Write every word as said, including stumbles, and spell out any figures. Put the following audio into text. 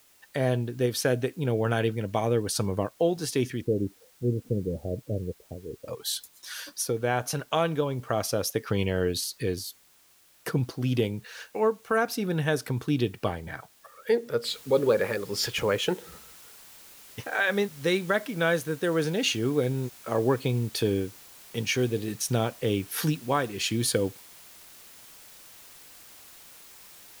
And they've said that, you know, we're not even going to bother with some of our oldest A three thirty. We're just going to go ahead and retire those. So that's an ongoing process that Korean Air is, is completing, or perhaps even has completed by now. Right. That's one way to handle the situation. I mean, they recognize that there was an issue and are working to ensure that it's not a fleet-wide issue. So